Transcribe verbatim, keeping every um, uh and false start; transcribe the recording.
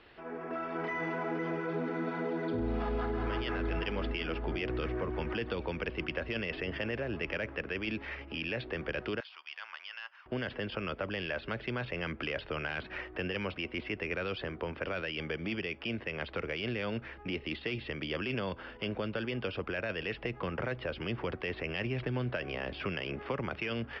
Mañana tendremos cielos cubiertos por completo con precipitaciones en general de carácter débil y las temperaturas subirán mañana un ascenso notable en las máximas en amplias zonas. Tendremos diecisiete grados en Ponferrada y en Bembibre, quince en Astorga y en León, dieciséis en Villablino. En cuanto al viento, soplará del este con rachas muy fuertes en áreas de montaña. Es una información